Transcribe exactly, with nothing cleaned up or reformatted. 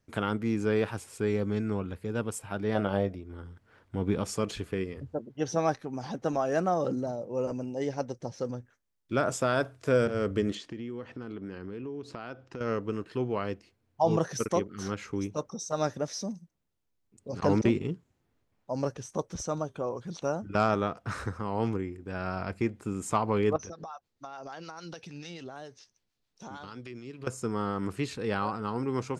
كان عندي زي حساسية منه ولا كده، بس حاليا عادي، ما ما بيأثرش فيا. انت بتجيب سمك من حتة معينة ولا ولا من اي حد بتاع سمك؟ لا ساعات آه، بنشتريه واحنا اللي بنعمله، ساعات آه، بنطلبه عادي. عمرك اوردر يبقى اصطدت مشوي. اصطدت السمك نفسه عمري واكلته؟ ايه؟ عمرك اصطدت السمك واكلتها؟ لا لا عمري ده اكيد صعبة بس جدا. مع, مع, مع ان عندك النيل عادي، تعال. عندي النيل بس ما ما فيش يعني، انا عمري ما شفت